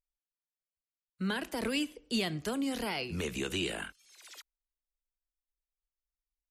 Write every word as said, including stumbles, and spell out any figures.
Marta Ruiz y Antonio Ray. Mediodía.